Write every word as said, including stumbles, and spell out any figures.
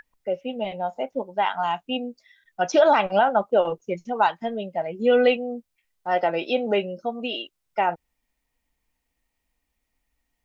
cái phim này nó sẽ thuộc dạng là phim nó chữa lành lắm, nó kiểu khiến cho bản thân mình cảm thấy healing và cảm thấy yên bình, không bị cảm